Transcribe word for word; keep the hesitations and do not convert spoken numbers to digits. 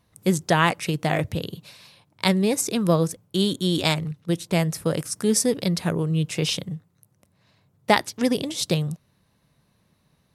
is dietary therapy, and this involves E E N, which stands for Exclusive Enteral Nutrition. That's really interesting.